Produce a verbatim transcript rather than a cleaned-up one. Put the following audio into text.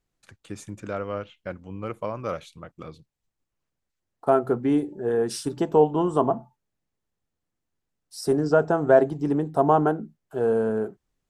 kesintiler var. Yani bunları falan da araştırmak lazım. Kanka bir e, şirket olduğun zaman senin zaten vergi dilimin tamamen e,